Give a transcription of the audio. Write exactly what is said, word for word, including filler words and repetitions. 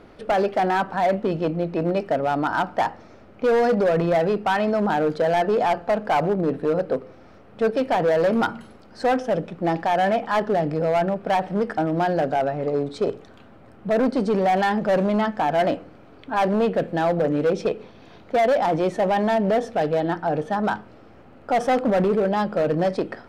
પાલિકાના ફાયર બ્રિગેડની ટીમને કરવામાં આવતા તેઓએ દોડી આવી પાણીનો મારો ચલાવી આગ પર કાબુ મેળવ્યો હતો। જોકે કાર્યાલયમાં શોર્ટ સર્કિટના કારણે આગ લાગી હોવાનું પ્રાથમિક અનુમાન લગાવાઈ રહ્યું છે। ભરૂચ જિલ્લાના ગરમીના કારણે આગની ઘટનાઓ બની રહી છે, ત્યારે આજે સવારના દસ વાગ્યાના અરસામાં કસક વડીલોના ઘર નજીક